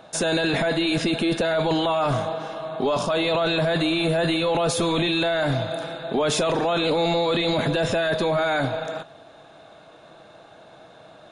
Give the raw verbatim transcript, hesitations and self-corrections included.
أحسن الحديث كتاب الله، وخير الهدي هدي رسول الله، وشر الأمور محدثاتها